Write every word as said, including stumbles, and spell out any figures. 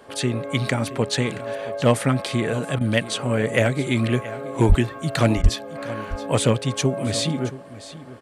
til en indgangsportal, der var flankeret af mandshøje ærkeengle hugget i granit. Og så de to massive